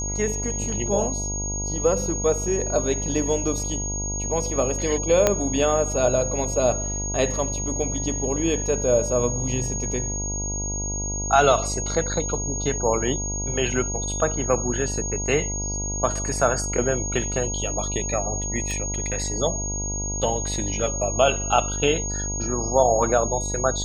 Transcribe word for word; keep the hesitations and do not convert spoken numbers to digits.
Qu'est-ce que tu Dis-moi. penses qui va se passer avec Lewandowski? Tu penses qu'il va rester au club ou bien ça là, commence à, à être un petit peu compliqué pour lui et peut-être euh, ça va bouger cet été? Alors, c'est très très compliqué pour lui, mais je ne pense pas qu'il va bouger cet été, parce que ça reste quand même quelqu'un qui a marqué quarante buts sur toute la saison. Donc c'est déjà pas mal. Après, je vois en regardant ces matchs